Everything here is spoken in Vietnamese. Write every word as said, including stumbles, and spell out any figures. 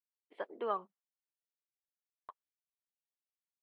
Dẫn đường.